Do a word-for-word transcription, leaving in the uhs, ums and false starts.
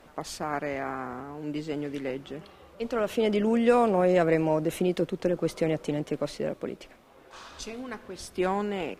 passare a un disegno di legge. Entro la fine di luglio noi avremo definito tutte le questioni attinenti ai costi della politica. C'è una questione